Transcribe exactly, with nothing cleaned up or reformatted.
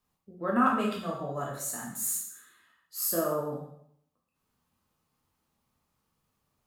we're not making a whole lot of sense. So